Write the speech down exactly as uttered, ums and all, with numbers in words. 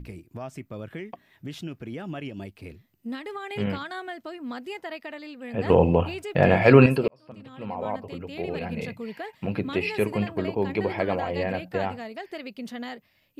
வாசிப்பவர்கள் Vishnu Priya, Maria Michael. நடுவானில் காணாமல் போய் மத்திய தரைக்கடலில் விழுந்த يعني حلو ان انتوا اصلا بتاكلوا مع بعض كلكم، يعني ممكن تشتركوا انتوا كلكم وتجيبوا حاجه معينه بتاع